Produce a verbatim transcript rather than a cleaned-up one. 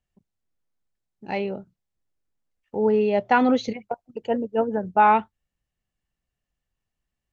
ايوه. وبتاع نور الشريف برضه اللي كان متجوز اربعه.